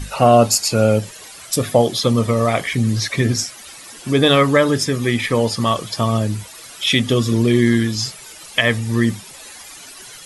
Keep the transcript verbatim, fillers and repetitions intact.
hard to to fault some of her actions, because within a relatively short amount of time, she does lose every